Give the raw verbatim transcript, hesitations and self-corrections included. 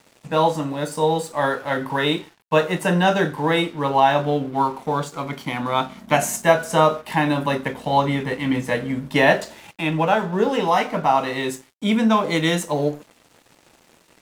bells and whistles are, are great, but it's another great, reliable workhorse of a camera that steps up kind of like the quality of the image that you get. And what I really like about it is, even though it is a